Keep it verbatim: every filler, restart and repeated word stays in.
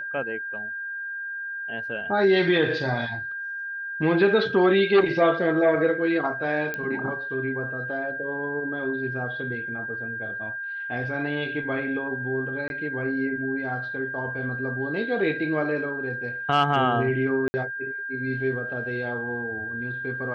पक्का देखता हूँ, ऐसा है। हाँ ये भी अच्छा है। मुझे तो स्टोरी के हिसाब से, मतलब अगर कोई आता है थोड़ी बहुत स्टोरी बताता है तो मैं उस हिसाब से देखना पसंद करता हूँ। ऐसा नहीं है कि भाई लोग बोल रहे हैं कि भाई ये मूवी आजकल टॉप है, मतलब वो नहीं, जो रेटिंग वाले लोग रहते हैं हाँ जो हाँ। रेडियो या फिर टीवी पे बताते, या वो न्यूज़पेपर